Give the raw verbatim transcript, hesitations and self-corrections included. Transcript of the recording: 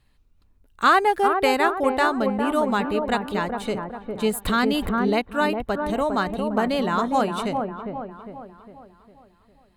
આ નગર ટેરાકોટા મંદિરો માટે પ્રખ્યાત છે, જે સ્થાનિક લેટરાઇટ પથ્થરોમાંથી બનેલા હોય છે.